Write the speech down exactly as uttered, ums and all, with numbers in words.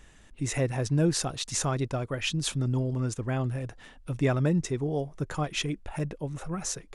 His head has no such decided digressions from the normal as the round head of the Alimentive or the kite-shaped head of the Thoracic.